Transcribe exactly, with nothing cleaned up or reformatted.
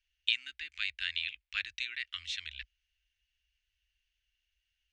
ഇന്നത്തെ പൈത്താനിയിൽ പരുത്തിയുടെ അംശമില്ല.